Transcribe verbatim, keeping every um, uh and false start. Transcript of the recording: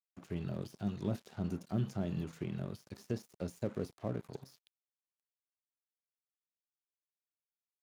neutrinos and left-handed antineutrinos exist as separate particles.